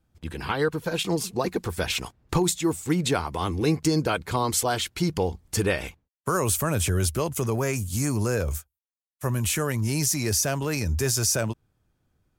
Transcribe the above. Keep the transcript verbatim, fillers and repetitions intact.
You can hire professionals like a professional. Post your free job on linkedin dot com slash people today. Burrow's furniture is built for the way you live. From ensuring easy assembly and disassembly.